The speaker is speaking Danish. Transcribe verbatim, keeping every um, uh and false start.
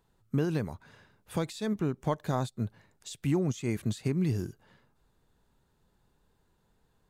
medlemmer. For eksempel podcasten Spionchefens Hemmelighed.